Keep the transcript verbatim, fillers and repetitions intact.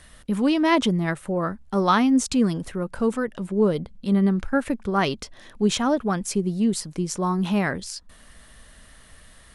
If we imagine, therefore, a lion stealing through a covert of wood in an imperfect light, we shall at once see the use of these long hairs.